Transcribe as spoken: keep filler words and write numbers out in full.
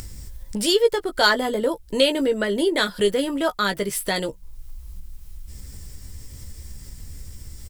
జీవితపు కాలాలలో నేను మిమ్మల్ని నా హృదయంలో ఆదరిస్తాను.